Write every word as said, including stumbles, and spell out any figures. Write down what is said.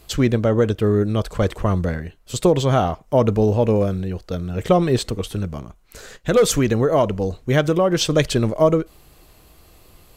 Sweden by Redditor, not quite Cranberry. Så står det så här. Audible har då en, gjort en reklam i Stockholms tunnelbana. Hello Sweden, we're Audible. We have the largest selection of audio...